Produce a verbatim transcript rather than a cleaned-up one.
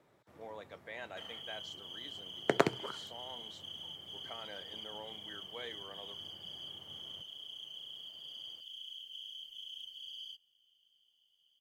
more like a band. I think that's the reason, because these songs were kind of in their own weird way, were another.